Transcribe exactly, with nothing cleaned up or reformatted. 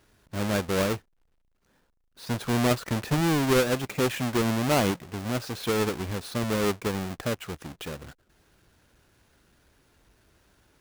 Now, my boy, since we must continue your education during the night, it is necessary that we have some way of getting in touch with each other.